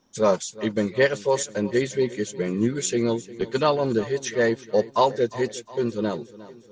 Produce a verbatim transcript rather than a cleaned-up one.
Straks, ik ben Gerrit Vos en deze week is mijn nieuwe single de knallende hitschijf op altijd hits punt n l.